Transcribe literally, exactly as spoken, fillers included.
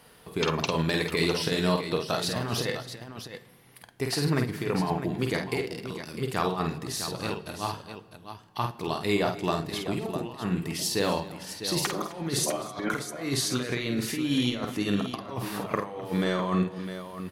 firmat on melkein, jos ei ne ole, tota, sehän on se, sehän on se, tiedätkö semmoinenkin firma on kuin, mikä, mikä, mikä Lantis, Atla, ei Atlantis, kun joku Lantis se on. Siis joka omistaa Chryslerin, Fiatin, Alfa Romeon,